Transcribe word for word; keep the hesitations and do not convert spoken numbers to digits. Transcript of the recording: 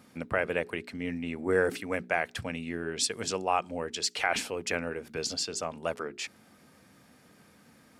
in the private equity community, where if you went back twenty years, it was a lot more just cash flow generative businesses on leverage.